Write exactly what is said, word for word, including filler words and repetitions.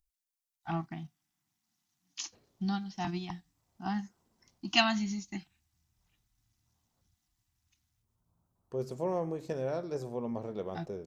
Ok. No lo sabía. Ah, ¿y qué más hiciste? Pues de forma muy general, eso fue lo más Ah, relevante